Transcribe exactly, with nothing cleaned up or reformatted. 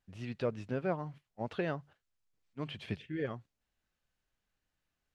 dix-huit heures dix-neuf heures, hein. Faut rentrer, hein. Sinon tu te fais tuer, hein.